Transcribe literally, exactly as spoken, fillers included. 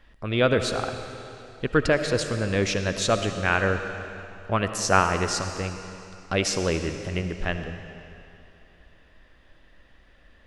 On the other side, it protects us from the notion that subject matter on its side is something isolated and independent.